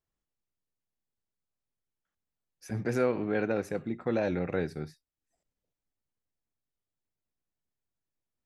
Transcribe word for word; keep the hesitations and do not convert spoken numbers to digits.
Se empezó, ¿verdad? Se aplicó la de los rezos.